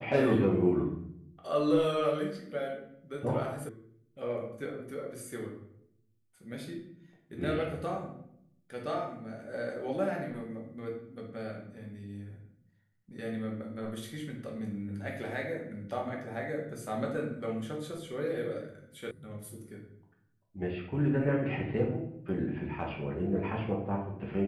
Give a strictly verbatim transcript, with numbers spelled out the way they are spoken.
حلو زي ما بيقولوا. الله ينور عليك، شكلها ده بتبقى صح. حسب. اه بتبقى بتبقى بالسوا. ماشي. انما بقى مم. كطعم، كطعم آه والله يعني ما ما ما ما- ما- يعني يعني ما ما ما بشتكيش من طعم- من من اكل حاجه، من طعم اكل حاجه، بس عامه لو مشطشط شويه يبقى شايف انا مبسوط كده. مش كل ده نعمل حسابه في ال- في الحشوة، لأن الحشوة بتاعته أنت فاهم